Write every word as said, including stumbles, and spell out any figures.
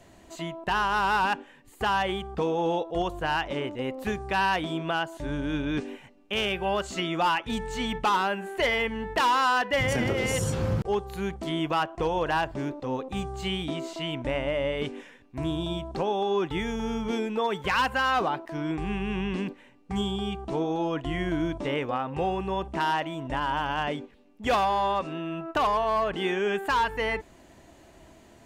下サイト押さえで使います。エゴシは一番センターです。お次はドラフトいちい指名、二刀流の矢沢くん。二刀流では物足りない。四刀流させ